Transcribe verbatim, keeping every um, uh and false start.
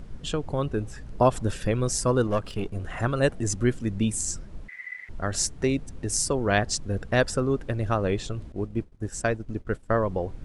Special content of the famous soliloquy in Hamlet is briefly this: our state is so wretched that absolute annihilation would be decidedly preferable